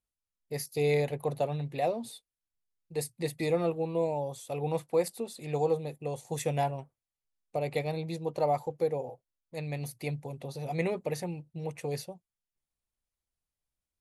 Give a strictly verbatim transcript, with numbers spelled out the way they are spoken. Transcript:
Este, recortaron empleados, des- despidieron algunos, algunos puestos y luego los, me- los fusionaron para que hagan el mismo trabajo, pero en menos tiempo. Entonces, a mí no me parece mucho eso.